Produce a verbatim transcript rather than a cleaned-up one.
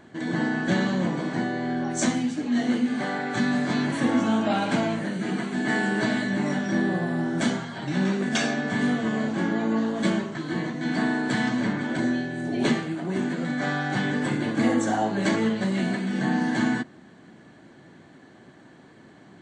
Already